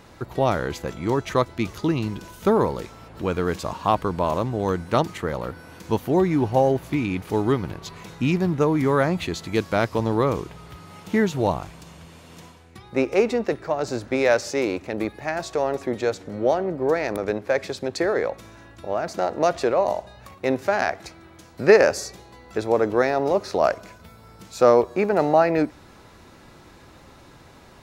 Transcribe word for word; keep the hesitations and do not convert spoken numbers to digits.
requires that your truck be cleaned thoroughly, whether it's a hopper bottom or a dump trailer, before you haul feed for ruminants, even though you're anxious to get back on the road. Here's why. The agent that causes B S C can be passed on through just one gram of infectious material. Well, that's not much at all. In fact, this is what a gram looks like. So even a minute